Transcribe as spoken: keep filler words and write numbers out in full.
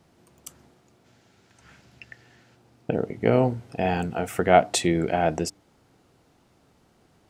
There we go, and I forgot to add this